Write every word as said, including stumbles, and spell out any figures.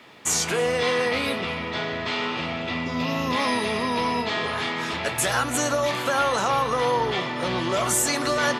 Straight. Ooh. At times it all felt hollow, and love seemed like